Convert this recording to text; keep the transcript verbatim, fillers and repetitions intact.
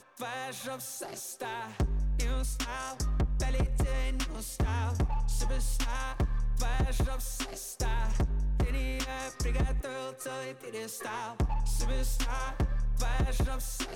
Твоя вся ста, new style, полетели new style, суперстар. Твоя вся ста, для нее приготовил целый перестал, суперстар. Твоя вся